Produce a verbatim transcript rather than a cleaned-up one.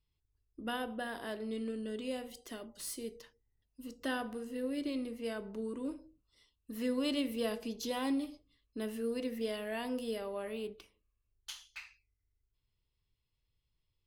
Baba alininunulia vitabu sita. Vitabu viwili ni vya buluu, viwili vya kijani na viwili vya rangi ya waridi.